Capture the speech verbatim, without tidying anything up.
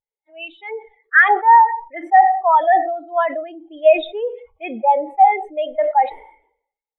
situation, and the research scholars, those who are doing PhD, they themselves make the question